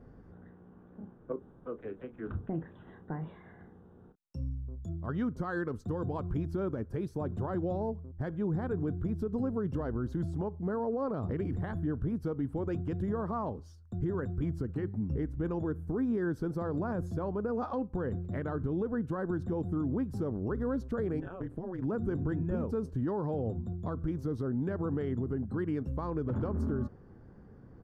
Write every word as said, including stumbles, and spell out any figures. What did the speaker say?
Oh, okay, thank you. Thanks. Bye. Are you tired of store-bought pizza that tastes like drywall? Have you had it with pizza delivery drivers who smoke marijuana and eat half your pizza before they get to your house? Here at Pizza Kitten, it's been over three years since our last salmonella outbreak, and our delivery drivers go through weeks of rigorous training no. before we let them bring no. pizzas to your home. Our pizzas are never made with ingredients found in the dumpsters